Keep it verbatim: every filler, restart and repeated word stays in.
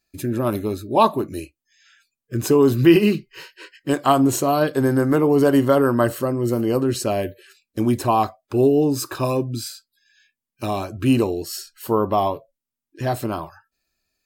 He turns around. He goes, walk with me. And so it was me on the side, and in the middle was Eddie Vedder, and my friend was on the other side. And we talked Bulls, Cubs, uh, Beatles for about half an hour.